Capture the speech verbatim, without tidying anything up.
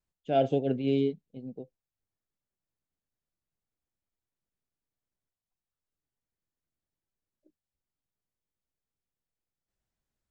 चार सौ कर दिए ये इनको।